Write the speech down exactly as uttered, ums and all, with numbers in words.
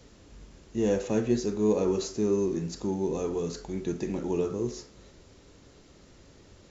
yeah, five years ago I was still in school I was going to take my O-levels